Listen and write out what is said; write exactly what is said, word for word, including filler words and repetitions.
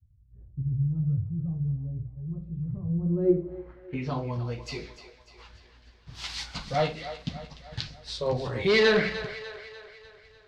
Because remember, he's on one leg. As much as you're on one leg, he's on one leg too. Right? So we're here.